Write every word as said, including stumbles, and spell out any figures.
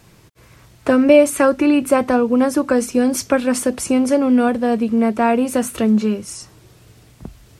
També s'ha utilitzat algunes ocasions per recepcions en honor de dignataris estrangers.